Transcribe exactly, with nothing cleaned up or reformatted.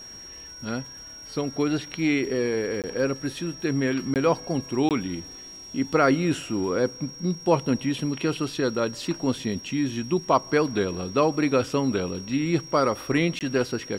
né? São coisas que é, era preciso ter me melhor controle, e para isso é importantíssimo que a sociedade se conscientize do papel dela, da obrigação dela, de ir para frente dessas questões.